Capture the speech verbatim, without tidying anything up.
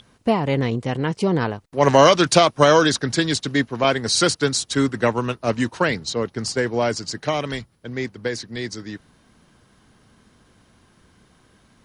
pe arena internațională. One of our other top priorities continues to be providing assistance to the government of Ukraine so it can stabilize its economy and meet the basic needs of the